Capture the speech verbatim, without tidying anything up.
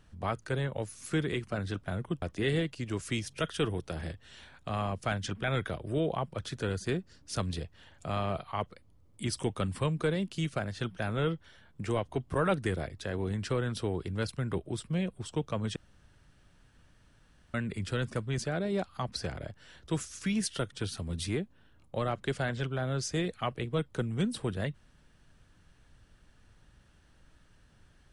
बात करें और फिर एक फाइनेंशियल प्लानर को बात यह है कि जो फी स्ट्रक्चर होता है फाइनेंशियल प्लानर का, वो आप अच्छी तरह से समझें। आप इसको कंफर्म करें कि फाइनेंशियल प्लानर जो आपको प्रोडक्ट दे रहा है, चाहे वो इंश्योरेंस हो, इन्वेस्टमेंट हो, उसमें उसको कमीशन फंड इंश्योरेंस कंपनी से आ रहा है या आपसे आ रहा है। तो फी स्ट्रक्चर समझिए और आपके फाइनेंशियल प्लानर से आप एक बार कन्विंस हो जाएं